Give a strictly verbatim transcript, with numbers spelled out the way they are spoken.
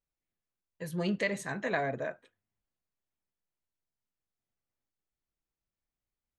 Es muy interesante, la verdad.